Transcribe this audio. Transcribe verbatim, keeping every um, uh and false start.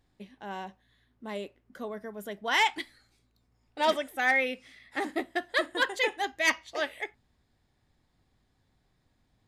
uh, my coworker was like, what? And I was like, sorry. I'm watching The Bachelor.